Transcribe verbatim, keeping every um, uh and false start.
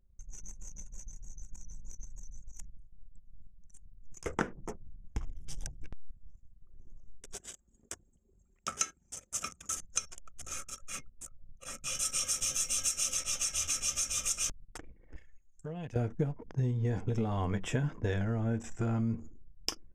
Right, I've got the uh, little armature there. I've um,